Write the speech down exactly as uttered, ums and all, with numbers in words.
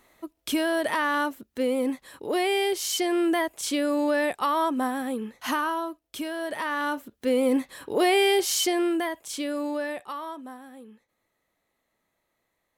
Could I've been wishing that you were all mine? How could I've been wishing that you were all mine?